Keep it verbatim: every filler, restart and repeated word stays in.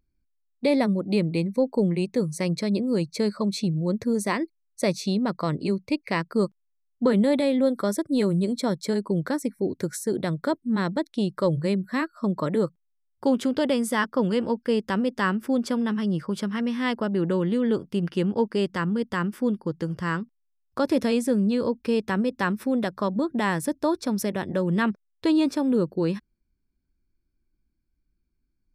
Đây là một điểm đến vô cùng lý tưởng dành cho những người chơi không chỉ muốn thư giãn, giải trí mà còn yêu thích cá cược. Bởi nơi đây luôn có rất nhiều những trò chơi cùng các dịch vụ thực sự đẳng cấp mà bất kỳ cổng game khác không có được. Cùng chúng tôi đánh giá cổng game OK tám mươi tám Full trong năm hai nghìn không trăm hai mươi hai qua biểu đồ lưu lượng tìm kiếm OK tám mươi tám Full của từng tháng. Có thể thấy dường như OK tám mươi tám Full đã có bước đà rất tốt trong giai đoạn đầu năm, tuy nhiên trong nửa cuối